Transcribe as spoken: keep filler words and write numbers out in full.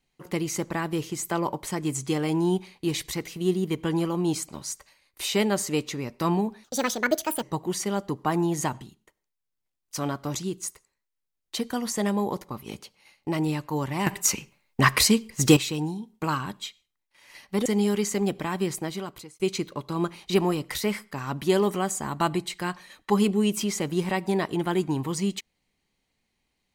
který se právě chystalo obsadit sdělení, jež před chvílí vyplnilo místnost. Vše nasvědčuje tomu, že vaše babička se pokusila tu paní zabít. Co na to říct? Čekalo se na mou odpověď, na nějakou reakci, na křik, zděšení, pláč. Vedoucí seniory se mě právě snažila přesvědčit o tom, že moje křehká, bělovlasá babička, pohybující se výhradně na invalidním vozíčku,